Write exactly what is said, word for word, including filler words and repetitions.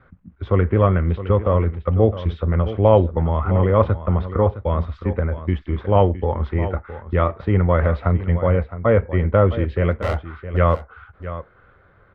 Se oli tilanne, missä Jota oli tätä boksissa menossa laukomaan. Hän oli asettamassa kroppaansa siten, että pystyisi laukoon siitä. Ja siinä vaiheessa häntä niin ajettiin täysin selkään. Ja